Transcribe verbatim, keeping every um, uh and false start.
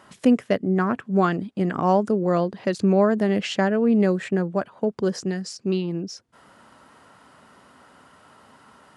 think that not one in all the world has more than a shadowy notion of what hopelessness means.